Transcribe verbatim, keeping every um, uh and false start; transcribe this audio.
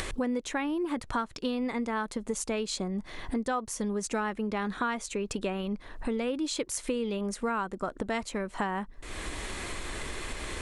When the train had puffed in and out of the station, and Dobson was driving down High Street again, her ladyship's feelings rather got the better of her.